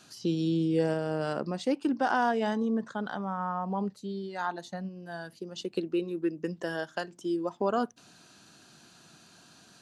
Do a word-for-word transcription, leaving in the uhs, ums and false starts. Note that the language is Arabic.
في مشاكل بقى يعني متخانقة مع مامتي علشان في مشاكل بيني وبين بنت خالتي وحوارات.